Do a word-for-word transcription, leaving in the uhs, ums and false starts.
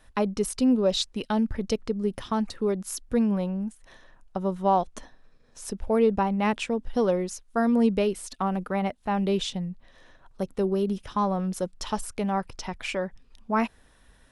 I distinguished the unpredictably contoured springlings of a vault, supported by natural pillars firmly based on a granite foundation, like the weighty columns of Tuscan architecture. Why?